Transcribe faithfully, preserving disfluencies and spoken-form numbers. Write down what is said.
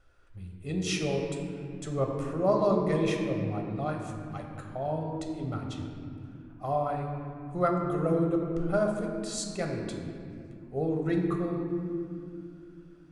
me. In short, to a prolongation of my life I can't imagine. I, who am grown a perfect skeleton, all wrinkle